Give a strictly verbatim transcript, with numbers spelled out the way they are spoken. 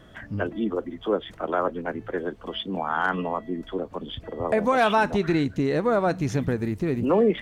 dal vivo, addirittura si parlava di una ripresa il prossimo anno, addirittura quando si trovava. E voi avanti dritti, e voi avanti sempre dritti, vedi? Noi